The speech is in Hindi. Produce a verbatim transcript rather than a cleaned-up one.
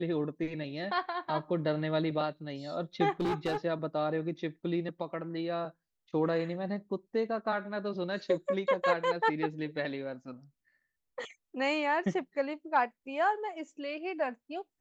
छिपकली उड़ती नहीं है, आपको डरने वाली बात नहीं है। और छिपकली जैसे आप बता रहे हो कि छिपकली ने पकड़ लिया, छोड़ा ही नहीं, मैंने कुत्ते का काटना तो सुना, छिपकली का काटना सीरियसली पहली बार सुना। नहीं यार, छिपकली काटती है और मैं इसलिए ही डरती हूँ